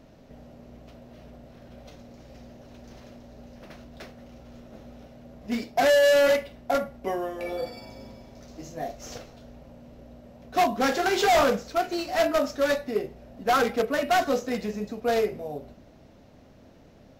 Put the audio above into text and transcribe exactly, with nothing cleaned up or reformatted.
The Eric Emperor is next. Congratulations! twenty emblems corrected! Now you can play battle stages in two player mode.